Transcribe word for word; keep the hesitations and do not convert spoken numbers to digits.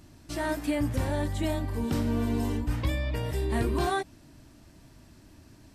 上天的眷顾，而我